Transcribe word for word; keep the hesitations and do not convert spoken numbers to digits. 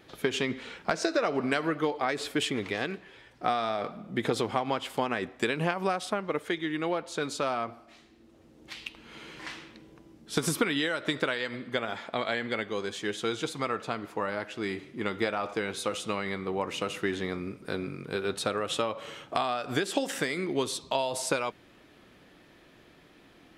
fishing. I said that I would never go ice fishing again uh, because of how much fun I didn't have last time, but I figured, you know what, since uh, since it's been a year, I think that I am gonna I am gonna go this year. So it's just a matter of time before I actually, you know, get out there and start snowing and the water starts freezing and and et cetera. So uh, this whole thing was all set up.